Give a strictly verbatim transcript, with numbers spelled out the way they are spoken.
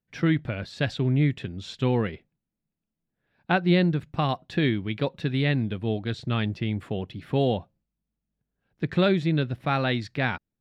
Trooper Cecil Newton's story. At the end of part two, we got to the end of August nineteen forty-four. The closing of the Falaise Gap